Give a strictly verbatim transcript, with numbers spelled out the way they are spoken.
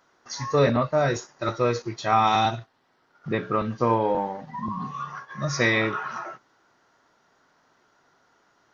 Cito de nota, es, trato de escuchar de pronto, no sé,